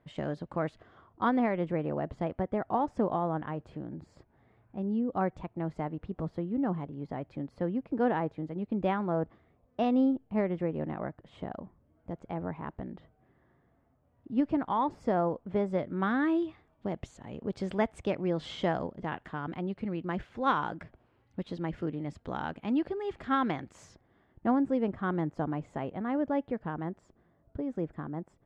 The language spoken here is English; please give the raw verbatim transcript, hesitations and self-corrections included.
shows, of course, on the Heritage Radio website, but they're also all on iTunes. And you are techno-savvy people, so you know how to use iTunes. So you can go to iTunes and you can download any Heritage Radio Network show that's ever happened. You can also visit my website, which is lets get real show dot com, and you can read my flog, which is my foodiness blog. And you can leave comments. No one's leaving comments on my site, and I would like your comments. Please leave comments.